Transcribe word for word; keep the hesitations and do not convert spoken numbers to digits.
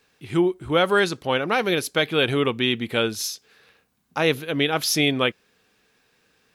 who whoever is appointed, I'm not even going to speculate who it'll be because I have, I mean, I've seen like